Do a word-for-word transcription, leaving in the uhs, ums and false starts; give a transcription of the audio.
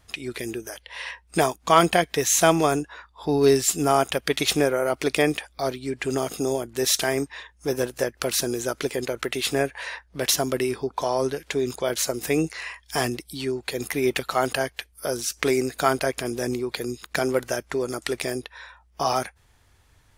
you can do that. Now, contact is someone who is not a petitioner or applicant, or you do not know at this time whether that person is applicant or petitioner, but somebody who called to inquire something, and you can create a contact as plain contact, and then you can convert that to an applicant or